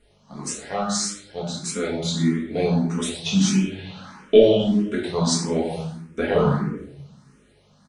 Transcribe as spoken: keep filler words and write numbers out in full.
and drugs, had to turn to mainly prostitution, all because of the heroin.